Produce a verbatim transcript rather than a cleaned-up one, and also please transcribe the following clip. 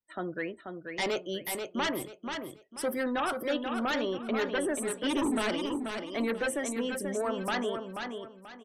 hungry, hungry, and it eats and it money, eats money. So if you're not so if making you're not money, money and your business and is eating money, money, and your business and your needs business more needs money, more money, money